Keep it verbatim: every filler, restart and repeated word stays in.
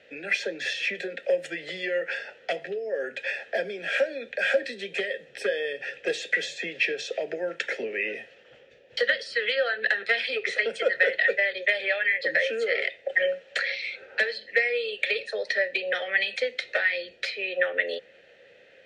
Nursing Student of the Year award. I mean, how how did you get uh, this prestigious award, Chloe? It's a bit surreal. I'm, I'm very excited about it. I'm very, very honoured about sure. it. Um, I was very grateful to have been nominated by two nominees.